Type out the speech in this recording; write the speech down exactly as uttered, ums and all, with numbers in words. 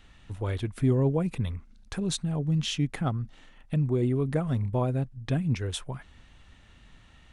You've waited for your awakening. Tell us now whence you come and where you are going by that dangerous way.